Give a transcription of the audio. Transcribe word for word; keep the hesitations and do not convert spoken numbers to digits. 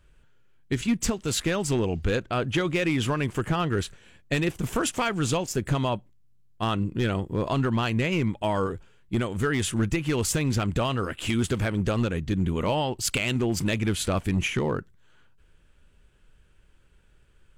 If you tilt the scales a little bit, uh, Joe Getty is running for Congress, and if the first five results that come up on, you know, under my name are, you know, various ridiculous things I'm done or accused of having done that I didn't do at all, scandals, negative stuff, in short,